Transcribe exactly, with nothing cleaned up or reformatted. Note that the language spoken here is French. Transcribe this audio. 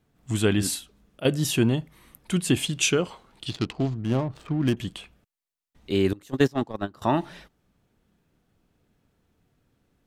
vous allez additionner toutes ces features qui se trouvent bien sous l'Epic. Et donc si on descend encore d'un cran,